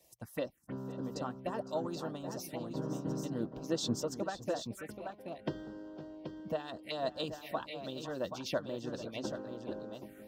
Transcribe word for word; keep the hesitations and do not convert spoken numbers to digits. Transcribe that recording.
the fifth, the mid-tonic. That always remains the same in root position. So let's go back to that. Let's go back to that. That uh, A flat major, that G sharp major that we made.